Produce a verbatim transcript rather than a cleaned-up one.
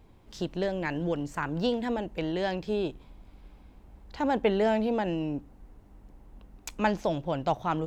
คิดเรื่องนั้นวนซ้ำยิ่งถ้ามันเป็นเรื่องที่ถ้ามันเป็นเรื่องที่มันมันส่งผลต่อความรู้